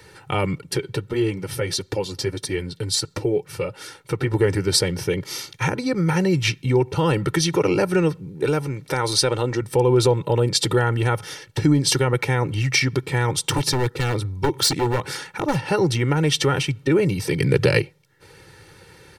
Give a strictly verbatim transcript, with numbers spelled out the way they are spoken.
um, to, to being the face of positivity and, and support for, for people going through the same thing. How do you manage your time? Because you've got eleven thousand seven hundred followers on, on Instagram. You have two Instagram accounts, YouTube accounts, Twitter accounts, books that you write. How the hell do you manage to actually do anything in the day?